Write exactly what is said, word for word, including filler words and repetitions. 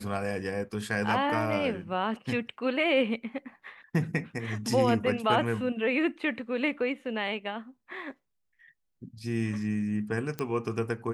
सुना दिया जाए तो शायद आपका। अरे वाह, चुटकुले। जी बहुत दिन बचपन बाद में। सुन रही हूँ चुटकुले कोई सुनाएगा। जी जी जी, पहले तो बहुत होता था,